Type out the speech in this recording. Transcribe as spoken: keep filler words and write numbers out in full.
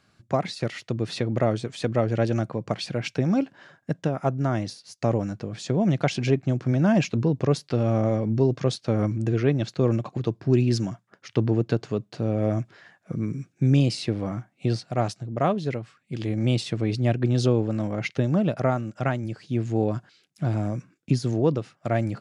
парсер, чтобы всех браузер, все браузеры одинаково парсер эйч ти эм эль. Это одна из сторон этого всего. Мне кажется, Джейк не упоминает, что было просто, было просто движение в сторону какого-то пуризма, чтобы вот это вот э, месиво из разных браузеров или месиво из неорганизованного эйч ти эм эль, ран, ранних его э, изводов, ранних